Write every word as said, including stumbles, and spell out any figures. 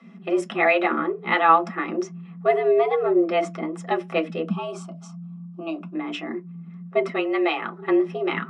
It is carried on at all times with a minimum distance of fifty paces, newt measure, between the male and the female.